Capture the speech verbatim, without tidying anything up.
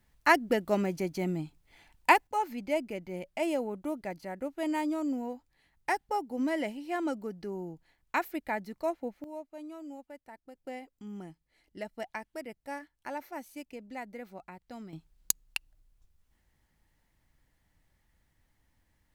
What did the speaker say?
agbe gɔmedzedze me. Ekpɔ viɖe geɖe eye wòɖo gadzraɖoƒe na nyɔnuwo. Ekpɔ gome le xexea me godoo. Afrika dukɔ ƒoƒuwo ƒe nyɔnuwo ƒe takpekpe me le ƒe akpe ɖeka alafa asieke blaadre vɔ atɔ̃ me.